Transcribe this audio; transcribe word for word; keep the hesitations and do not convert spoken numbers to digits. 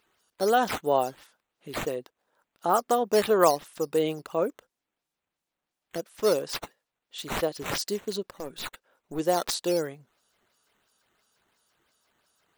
"Alas, wife," he said, "art thou better off for being Pope?" At first she sat as stiff as a post, without stirring.